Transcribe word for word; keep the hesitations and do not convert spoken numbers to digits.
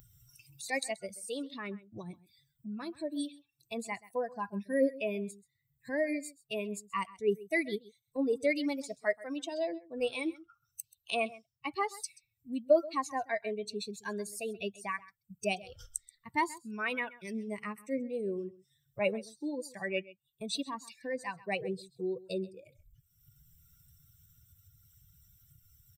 starts at the same time when my party ends at four o'clock and hers ends, hers ends at three thirty, only thirty minutes apart from each other when they end. And I passed, we both passed out our invitations on the same exact day. I passed mine out in the afternoon, right when school started, and she passed hers out right when school ended.